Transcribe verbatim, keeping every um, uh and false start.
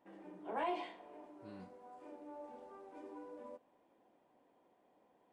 All right? Hmm.